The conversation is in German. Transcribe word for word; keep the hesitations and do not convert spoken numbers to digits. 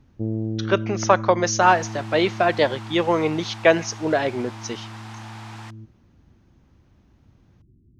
Drittens, Herr Kommissar, ist der Beifall der Regierungen nicht ganz uneigennützig.